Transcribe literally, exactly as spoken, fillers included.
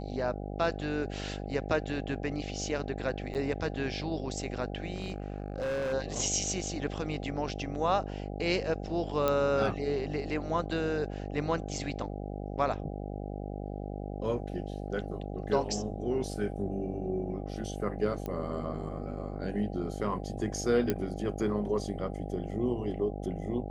Il n'y a pas de, il y a pas de, de bénéficiaire de gratuit. Il n'y a pas de jour où c'est gratuit. Euh, si, si, si, si, le premier dimanche du mois. Et euh, pour euh, ah. les, les, les, moins de, les moins de dix-huit ans. Voilà. Ok, d'accord. Donc, Donc en gros, c'est pour juste faire gaffe à, à lui de faire un petit Excel et de se dire tel endroit c'est gratuit tel jour et l'autre tel jour.